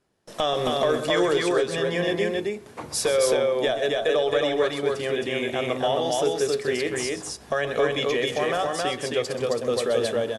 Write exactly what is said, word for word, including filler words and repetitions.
Um, our viewer is written in Unity, Unity. So, so yeah, it, yeah, it already, it already works with Unity, Unity, and the models, and the models that this creates, creates are in O B J, O B J format, format, so you can so just import those right in.